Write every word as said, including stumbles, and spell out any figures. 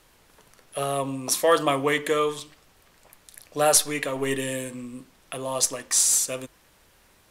Um, as far as my weight goes, last week I weighed in, I lost like seven.